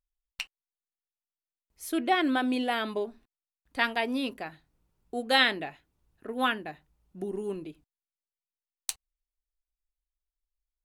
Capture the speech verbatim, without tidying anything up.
Sudan ma Milambo, Tanganyika, Uganda, Rwanda, Burundi.